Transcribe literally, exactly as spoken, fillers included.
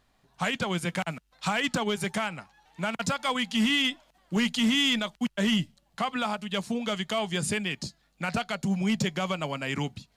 Haitawezekana, haitawezekana. Na nataka wiki hii, wiki hii inakuja hii, kabla hatujafunga vikao vya Senate, nataka tumuite governor wa Nairobi.